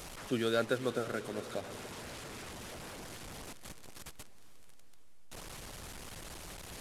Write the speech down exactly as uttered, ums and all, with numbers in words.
tu yo de antes no te reconozca.